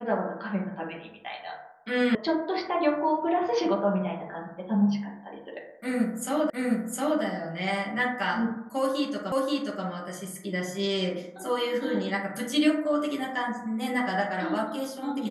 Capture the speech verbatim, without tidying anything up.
わざわざカフェのためにみたいな、うん、ちょっとした旅行プラス仕事みたいな感じで楽しかったりする。うん、そう、うん、そうだよね。なんか、うん、コーヒーとか、コーヒーとかも私好きだし、そういう風になんかプチ旅行的な感じでね、なんかだからワーケーション的